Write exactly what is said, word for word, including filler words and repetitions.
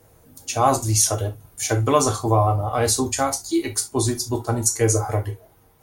Část výsadeb však byla zachována a je součástí expozic botanické zahrady.